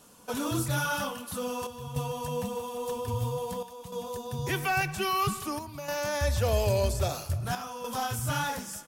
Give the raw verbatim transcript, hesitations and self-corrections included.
Lose count, oh. If I choose to measure, sir, now oversize.